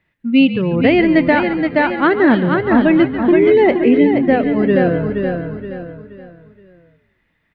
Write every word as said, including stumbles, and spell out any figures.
வீட்டோட இருந்துட்டா இருந்துட்டா ஆனாலும் அவளுக்குள்ள இருந்த ஒரு